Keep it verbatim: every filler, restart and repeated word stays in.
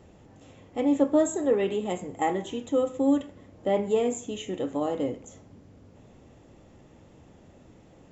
and if a person already has an allergy to a food then yes he should avoid it